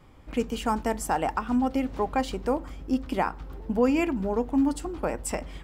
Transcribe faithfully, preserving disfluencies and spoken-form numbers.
কৃতি সন্তান সালে আহমদের প্রকাশিত ইকরা বইয়ের মোড়ক উন্মোচন হয়েছে।